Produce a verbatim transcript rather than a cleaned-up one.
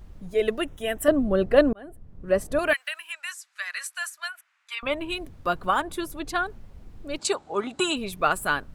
ییٚلہِ بہٕ کینٛژن مُلکن منٛز ریسٹورینٹن ہٕنٛدس فہرستس منٛز کیمین ہٕنٛدۍ پکوان چھُس وٕچھان، مےٚ چھِ الٹی ہش باسان۔